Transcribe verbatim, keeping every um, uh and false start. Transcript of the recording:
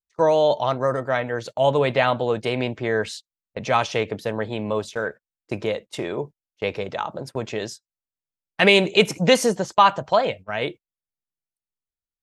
scroll on RotoGrinders all the way down below Dameon Pierce, Josh Jacobs, and Raheem Mostert to get to J K. Dobbins, which is, I mean, it's this is the spot to play in, right?